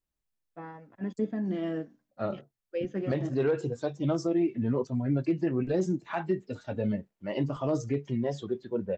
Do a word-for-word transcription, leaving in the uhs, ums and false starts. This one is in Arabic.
فانا شايفه ان دي حاجة اه كويسه ما انت جدا. دلوقتي لفتي نظري لنقطه مهمه جدا، ولازم تحدد الخدمات. ما انت خلاص جبت الناس وجبت كل ده،